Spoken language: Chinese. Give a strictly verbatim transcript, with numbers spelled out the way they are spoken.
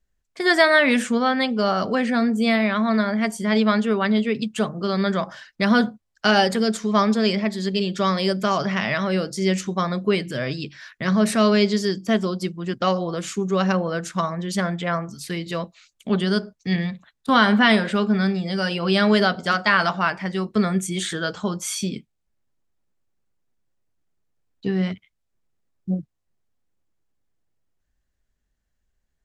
它就相当于除了那个卫生间，然后呢，它其他地方就是完全就是一整个的那种，然后呃，这个厨房这里它只是给你装了一个灶台，然后有这些厨房的柜子而已，然后稍微就是再走几步就到了我的书桌还有我的床，就像这样子，所以就我觉得嗯，做完饭有时候可能你那个油烟味道比较大的话，它就不能及时的透气，对。嗯